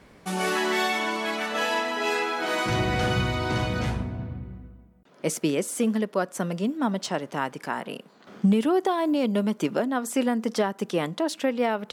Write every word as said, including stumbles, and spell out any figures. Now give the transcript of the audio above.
S B S Sinhala පුවත් සමගින් මම චරිතාධිකාරී. නිරෝධායනය නොමැතිව නවසීලන්ත ජාතිකයන්ට ඕස්ට්‍රේලියාවට